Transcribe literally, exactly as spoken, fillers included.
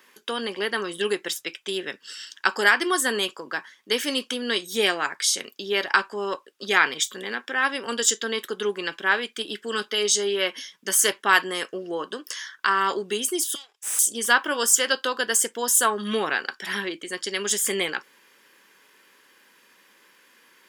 to ne gledamo iz druge perspektive. Ako radimo za nekoga, definitivno je lakše, jer ako ja nešto ne napravim, onda će to netko drugi napraviti i puno teže je da sve padne u vodu. A u biznisu je zapravo sve do toga da se posao mora napraviti, znači ne može se ne napraviti.